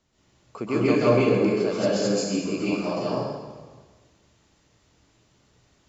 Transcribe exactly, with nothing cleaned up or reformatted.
Could you tell me the way to Pleasant Steak Boutique Hotel?